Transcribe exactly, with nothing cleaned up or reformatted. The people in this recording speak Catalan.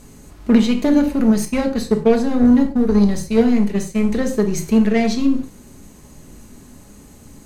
Projecte de formació que suposa una coordinació entre centres de distint règim